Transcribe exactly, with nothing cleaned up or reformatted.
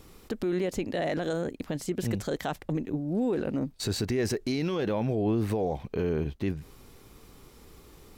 bølge af ting, der allerede i princippet skal træde i kraft om en uge eller noget. Så, så det er altså endnu et område, hvor øh, det